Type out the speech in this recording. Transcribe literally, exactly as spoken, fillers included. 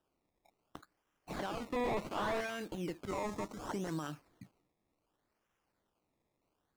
Salto of iron in the close of a cinema.